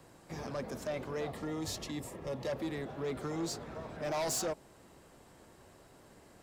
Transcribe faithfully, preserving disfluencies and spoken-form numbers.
I'd like to thank Ray Cruz, Chief uh, Deputy Ray Cruz, and also